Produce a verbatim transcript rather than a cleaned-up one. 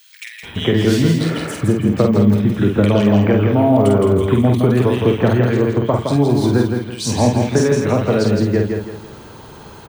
Kelly Holly, vous êtes une femme à multiples talents et engagement. Euh, tout le monde connaît votre carrière et votre parcours. Vous êtes rendue célèbre grâce à la navigation.